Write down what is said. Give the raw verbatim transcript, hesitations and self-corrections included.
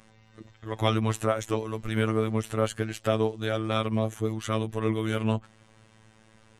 lo cual demuestra, esto lo primero que demuestra es que el estado de alarma fue usado por el gobierno